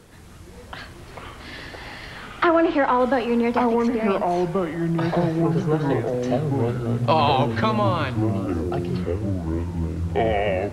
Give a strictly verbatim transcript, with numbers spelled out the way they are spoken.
I want to hear all about your near-death experience. I want to hear all about your near-death experience. There's nothing to tell. Oh, come on. I can tell. Oh.